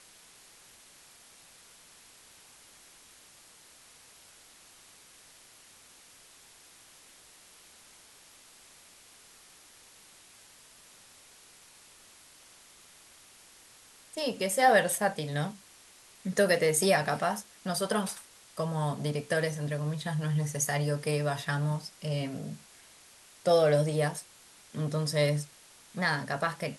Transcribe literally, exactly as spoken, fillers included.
Sí, que sea versátil, ¿no? Esto que te decía, capaz, nosotros como directores, entre comillas, no es necesario que vayamos em, todos los días. Entonces, nada, capaz que